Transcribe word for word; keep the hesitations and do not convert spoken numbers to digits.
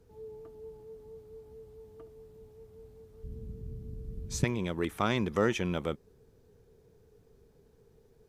Singing a refined version of a